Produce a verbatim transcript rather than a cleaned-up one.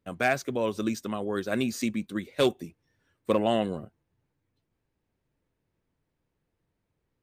Now, basketball is the least of my worries. I need C P three healthy for the long run.